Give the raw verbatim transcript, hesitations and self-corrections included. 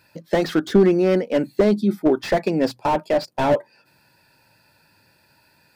Thanks for tuning in, and thank you for checking this podcast out.